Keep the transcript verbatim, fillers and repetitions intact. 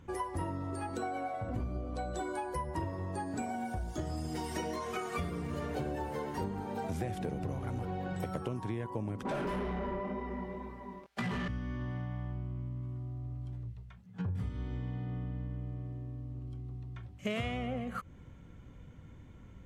Δεύτερο πρόγραμμα εκατόν τρία κόμμα επτά. Έχω